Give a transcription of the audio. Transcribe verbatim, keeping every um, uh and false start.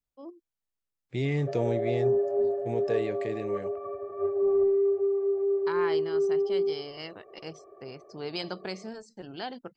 Uh, Bien, todo muy bien. ¿Cómo te ha ido? ¿Qué hay de nuevo? Ay, no, sabes que ayer este, estuve viendo precios de celulares